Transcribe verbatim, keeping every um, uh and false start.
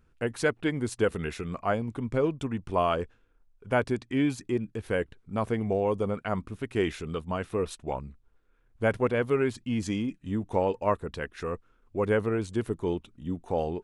Accepting this definition, I am compelled to reply that it is in effect nothing more than an amplification of my first one, that whatever is easy you call architecture, whatever is difficult you call